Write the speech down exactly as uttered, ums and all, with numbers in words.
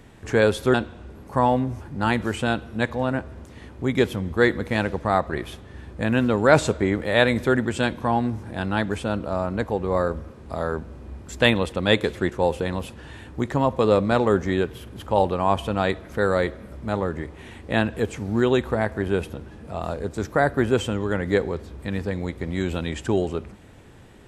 which has thirty percent chrome, nine percent nickel in it, we get some great mechanical properties. And in the recipe, adding thirty percent chrome and nine percent uh, nickel to our, our stainless to make it three twelve stainless, we come up with a metallurgy that's called an austenite ferrite metallurgy. And it's really crack resistant. Uh, it's as crack resistant as we're going to get with anything we can use on these tools that